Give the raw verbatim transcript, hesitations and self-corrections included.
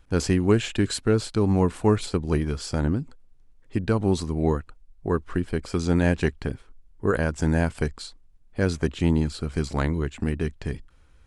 As he wished to express still more forcibly this sentiment, he doubles the word, or prefixes an adjective, or adds an affix, as the genius of his language may dictate.